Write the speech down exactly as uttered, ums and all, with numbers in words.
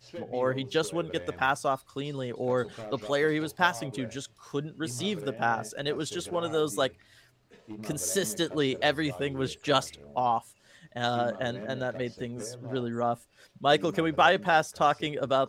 or he just wouldn't get the pass off cleanly, or the player he was passing to just couldn't receive the pass. And it was just one of those, like, consistently everything was just off. Uh, and, and that made things really rough. Michael, can we bypass talking about